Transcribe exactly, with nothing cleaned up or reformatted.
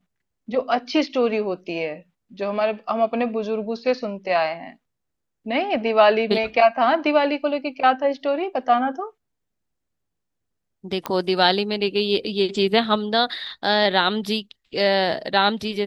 जो अच्छी स्टोरी होती है, जो हमारे हम अपने बुजुर्गों से सुनते आए हैं। नहीं, दिवाली में बिल्कुल। क्या था, दिवाली को लेके क्या था स्टोरी, बताना तो। देखो दिवाली में देखिए ये ये चीज है, हम ना अ, राम जी अ, राम जी